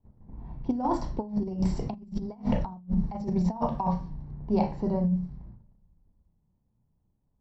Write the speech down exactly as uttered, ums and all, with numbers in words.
He lost both legs and his left arm as a result of the accident.